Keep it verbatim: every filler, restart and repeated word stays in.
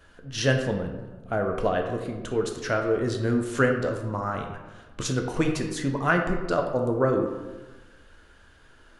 "Gentleman," I replied, looking towards the traveller, "is no friend of mine, but an acquaintance whom I picked up on the road."